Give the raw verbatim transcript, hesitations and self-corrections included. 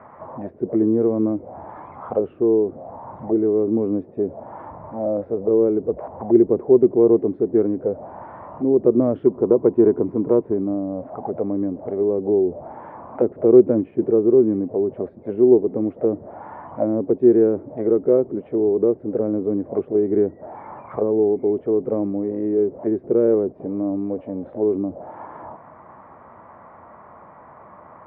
дисциплинированно, хорошо были возможности, создавали, были подходы к воротам соперника. Ну вот одна ошибка, да, потеря концентрации на, в какой-то момент привела к голу. Так, второй тайм чуть-чуть разрозненный получился, тяжело, потому что э, потеря игрока ключевого, да, в центральной зоне в прошлой игре, Фролова получила травму, и перестраивать нам очень сложно.